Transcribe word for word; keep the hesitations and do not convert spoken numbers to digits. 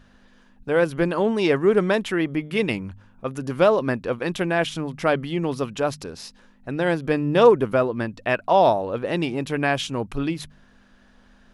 There has been only a rudimentary beginning of the development of international tribunals of justice, and there has been no development at all of any international police